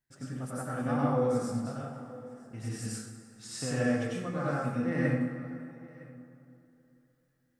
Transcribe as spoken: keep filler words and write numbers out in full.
que te passar na hora, assim, sabe? Esses sete, uma garrafinha dentro.